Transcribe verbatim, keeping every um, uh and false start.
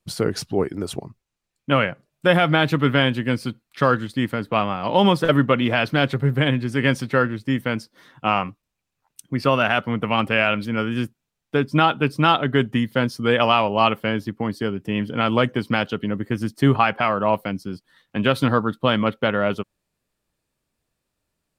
to exploit in this one. No, yeah. They have matchup advantage against the Chargers defense by a mile. Almost everybody has matchup advantages against the Chargers defense. Um, we saw that happen with Devontae Adams. You know, they just that's not that's not a good defense, so they allow a lot of fantasy points to other teams. And I like this matchup, you know, because it's two high-powered offenses, and Justin Herbert's playing much better as a